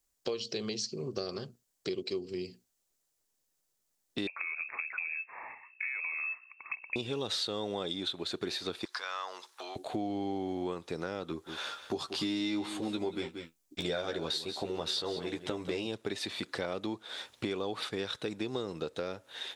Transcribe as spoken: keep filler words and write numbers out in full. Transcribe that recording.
Pode ter mês que não dá, né? Pelo que eu vi. E em relação a isso, você precisa ficar um pouco antenado, porque o fundo imobiliário, assim como uma ação, ele também é precificado pela oferta e demanda, tá?